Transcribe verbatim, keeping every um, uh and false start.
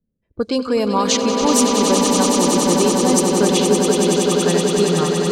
Potem ko je moški pozitiven na covid devetnajst kršil prvi karanteno.